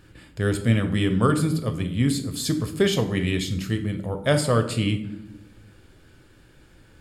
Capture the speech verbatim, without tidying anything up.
There has been a reemergence of the use of superficial radiation treatment, or S R T,